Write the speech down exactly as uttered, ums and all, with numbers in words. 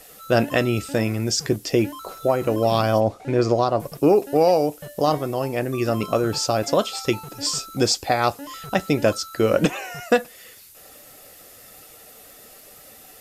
than anything, and this could take quite a while. And there's a lot of oh, whoa, a lot of annoying enemies on the other side. So let's just take this this path. I think that's good.